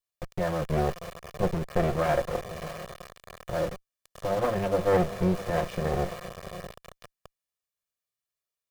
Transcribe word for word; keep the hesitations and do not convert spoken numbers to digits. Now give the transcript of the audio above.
camera view looking pretty radical, right? So I want to have a very deep saturated